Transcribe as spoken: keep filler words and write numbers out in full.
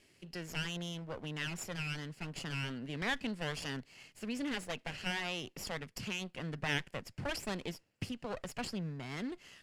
designing what we now sit on and function on, the American version, so the reason it has like the high sort of tank in the back that's porcelain is people, especially men,